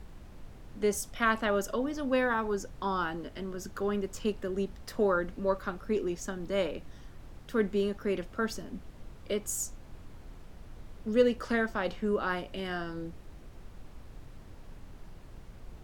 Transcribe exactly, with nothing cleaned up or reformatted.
this path I was always aware I was on and was going to take the leap toward more concretely someday, toward being a creative person. It's really clarified who I am